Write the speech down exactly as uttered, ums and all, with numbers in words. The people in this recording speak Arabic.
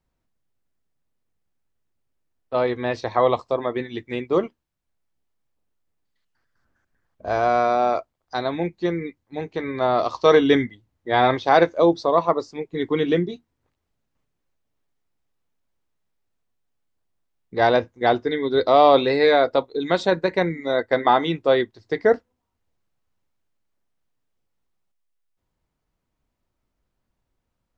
طيب ماشي، احاول اختار ما بين الاتنين دول. آه انا ممكن ممكن آه، اختار الليمبي. يعني انا مش عارف قوي بصراحة، بس ممكن يكون الليمبي. جعلت جعلتني مدير، اه اللي هي، طب المشهد ده كان كان مع مين طيب تفتكر؟